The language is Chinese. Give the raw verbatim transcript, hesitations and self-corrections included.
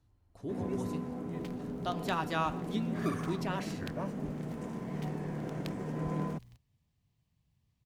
苦口婆心。当佳佳因故回家时，